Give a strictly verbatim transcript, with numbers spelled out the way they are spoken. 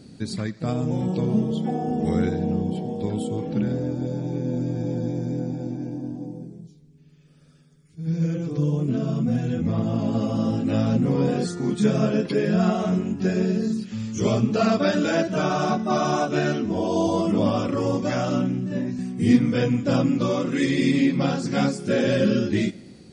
Hay tantos buenos, dos o tres. Perdóname, hermana, no escucharte antes. Yo andaba en la etapa del mono arrogante, inventando rimas, gasté el día.